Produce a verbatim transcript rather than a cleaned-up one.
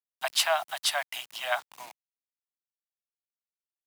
ᱟᱪᱪᱷᱟ ᱟᱪᱪᱷᱟ ᱴᱷᱤᱠ ᱜᱮᱭᱟ ᱦᱩᱸ